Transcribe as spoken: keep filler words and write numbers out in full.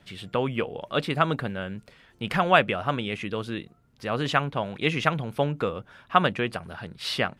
其实都有哦，而且他们可能你看外表，他们也许都是只要是相同，也许相同风格，他们就会长得很像。